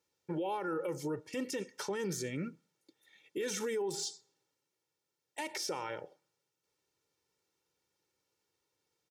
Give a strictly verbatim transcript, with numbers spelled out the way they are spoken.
water of repentant cleansing, Israel's exile.